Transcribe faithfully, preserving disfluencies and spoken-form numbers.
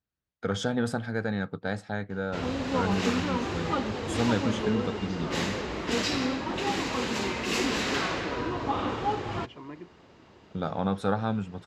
ترشح لي مثلا حاجة تانية، أنا كنت عايز حاجة كده تخرجني بره المود شوية، خصوصا ما يكونش فيلم تقليدي دي، فاهم؟ هشام ماجد. لا، أنا بصراحة مش